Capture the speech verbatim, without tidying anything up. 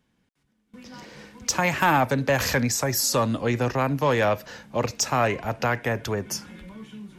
Tai haf yn berchen i Saeson oedd y rhan fwyaf o'r tai a dargedwyd.